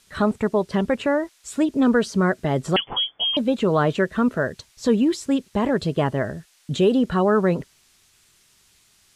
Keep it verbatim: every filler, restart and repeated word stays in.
Comfortable temperature? Sleep Number smart beds let you individualize your comfort, so you sleep better together. J D Power ranked